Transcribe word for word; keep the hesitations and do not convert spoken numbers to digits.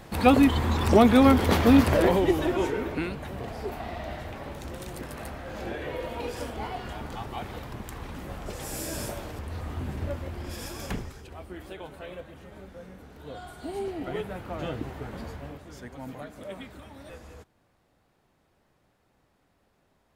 Josie, one good one, please. Whoa. Hmm? Saquon Barkley.